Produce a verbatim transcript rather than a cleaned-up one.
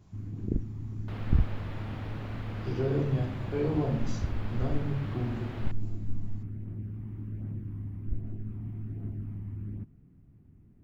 Женя Эванс на ютубе.